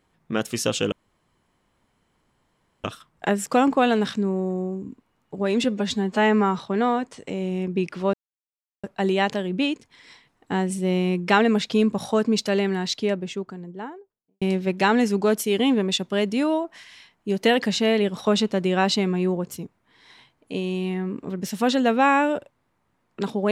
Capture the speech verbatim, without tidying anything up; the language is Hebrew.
מהתפיסה שלך? אז קודם כל אנחנו רואים שבשנתיים האחרונות, בעקבות עליית הריבית, אז גם למשקיעים פחות משתלם להשקיע בשוק הנדל"ן, וגם לזוגות צעירים ומשפרי דיור, יותר קשה לרכוש את הדירה שהם היו רוצים. אבל בסופו של דבר, אנחנו רואים